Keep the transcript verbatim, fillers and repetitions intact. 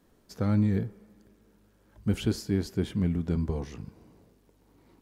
stanie. My wszyscy jesteśmy ludem Bożym.